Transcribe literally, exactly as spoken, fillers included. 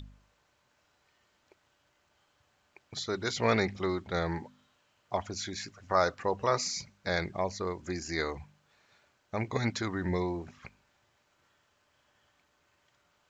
So this one include um, Office three sixty-five Pro Plus and also Visio. I'm going to remove